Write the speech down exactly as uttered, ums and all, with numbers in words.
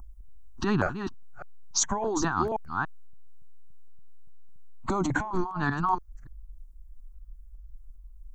Data. Scroll down. Go to common and